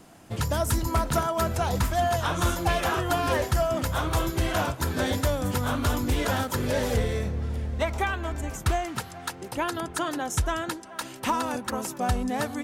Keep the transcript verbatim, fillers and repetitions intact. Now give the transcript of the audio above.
Doesn't matter what I face, I'm a miracle. I go, I'm a miracle. I know I'm a miracle. They cannot explain, they cannot understand how I prosper in every